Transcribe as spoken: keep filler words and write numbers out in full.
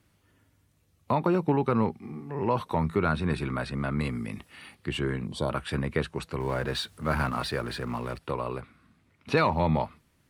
Onko joku lukenut Lohkon kylän sinisilmäisimmän Mimmin? Kysyin saadakseni keskustelua edes vähän asiallisemmalle tolalle. Se on homo,